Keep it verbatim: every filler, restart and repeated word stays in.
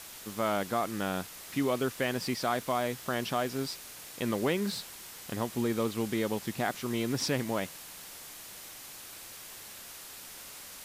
We've uh, gotten a few other fantasy sci-fi franchises in the wings, and hopefully those will be able to capture me in the same way.